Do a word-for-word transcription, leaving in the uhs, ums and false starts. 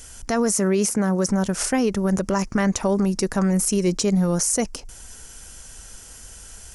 That was the reason I was not afraid when the black man told me to come and see the Jinn who was sick.